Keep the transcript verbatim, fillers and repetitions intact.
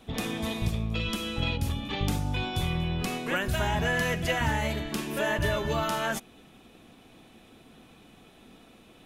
Grandfather died, father was